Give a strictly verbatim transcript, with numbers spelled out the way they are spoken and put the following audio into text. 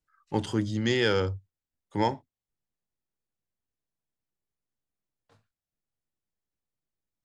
entre guillemets, euh, comment?